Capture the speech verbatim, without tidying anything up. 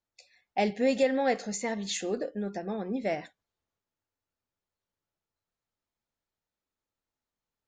Elle peut également être servie chaude, notamment en hiver.